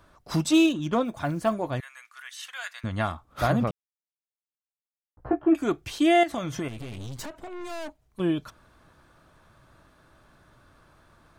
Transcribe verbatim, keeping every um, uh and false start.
굳이 이런 관상과 관련된 글을 실어야 되느냐라는 특히 그 피해 선수에게 이 차 폭력을